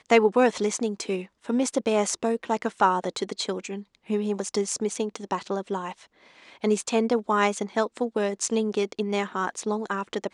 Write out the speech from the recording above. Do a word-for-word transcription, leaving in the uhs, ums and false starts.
They were worth listening to, for Mister Bear spoke like a father to the children whom he was dismissing to the battle of life, and his tender, wise, and helpful words lingered in their hearts long after the